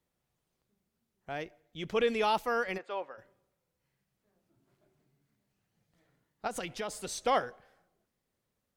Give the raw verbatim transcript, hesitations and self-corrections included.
Right? You put in the offer and it's over. That's like just the start.